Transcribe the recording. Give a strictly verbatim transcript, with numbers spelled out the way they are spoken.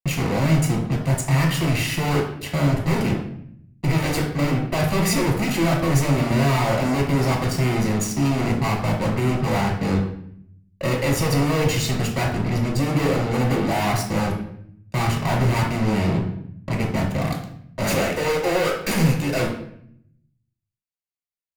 future-oriented, but that's actually short-term thinking. Because by focusing on the future, you're not focusing on the now and making those opportunities and seeing when they pop up or being proactive. And so it's a really interesting perspective because we do get a little bit lost of, gosh, I'll be happy when I get that job. That's right. Or, or uh,